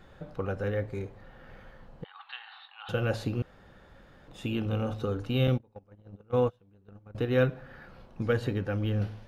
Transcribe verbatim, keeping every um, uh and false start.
por la tarea que ustedes nos han asignado, siguiéndonos todo el tiempo, acompañándonos, enviándonos material. Me parece que también